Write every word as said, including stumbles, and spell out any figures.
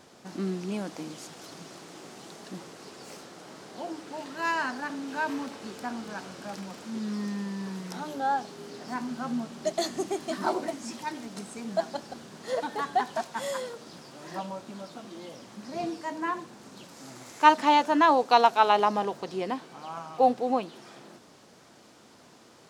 Hmm, ni otis. Umpuga ranggamot itang ranggamot. Hmm. Enggak, ranggamot. Awal sih kan di sini. Ranggamot itu macam ni. Green kan? Kal kaya sana o kala kala lama loko dia na. Kung pumoy.